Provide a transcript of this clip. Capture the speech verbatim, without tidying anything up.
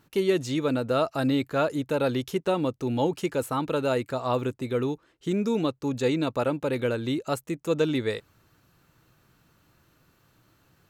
ಆಕೆಯ ಜೀವನದ ಅನೇಕ ಇತರ ಲಿಖಿತ ಮತ್ತು ಮೌಖಿಕ ಸಾಂಪ್ರದಾಯಿಕ ಆವೃತ್ತಿಗಳು ಹಿಂದೂ ಮತ್ತು ಜೈನ ಪರಂಪರೆಗಳಲ್ಲಿ ಅಸ್ತಿತ್ವದಲ್ಲಿವೆ.